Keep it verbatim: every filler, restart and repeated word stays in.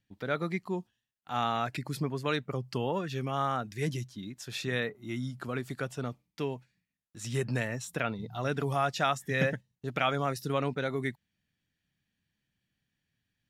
pedagogiku. A Kiku jsme pozvali proto, že má dvě děti, což je její kvalifikace na to z jedné strany, ale druhá část je, že právě má vystudovanou pedagogiku.